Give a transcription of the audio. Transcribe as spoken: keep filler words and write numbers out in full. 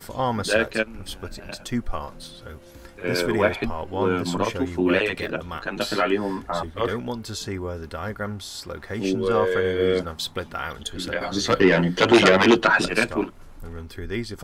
For armor set, I've split it into two parts. So this video is part one. This will show you where to get the maps. So if you don't want to see where the diagrams locations are for any reason, I've split that out into a separate. We run through these. If